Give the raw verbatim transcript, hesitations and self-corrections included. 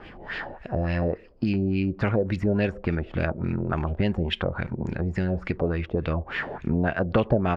I trochę wizjonerskie, myślę, a może więcej niż trochę, wizjonerskie podejście do, do tematu.